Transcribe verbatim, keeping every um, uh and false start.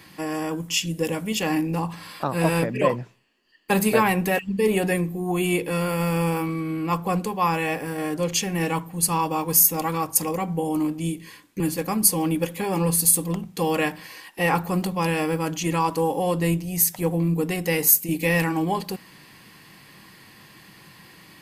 eh, uccidere a vicenda, Ah, ok, eh, però bene. Bene. praticamente era un periodo in cui ehm, a quanto pare eh, Dolce Nera accusava questa ragazza, Laura Bono, di le sue canzoni perché avevano lo stesso produttore e a quanto pare aveva girato o dei dischi o comunque dei testi che erano molto